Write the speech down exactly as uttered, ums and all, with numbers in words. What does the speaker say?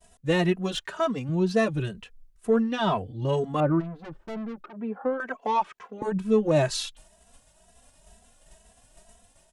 That it was coming was evident, for now low mutterings of thunder could be heard off toward the west.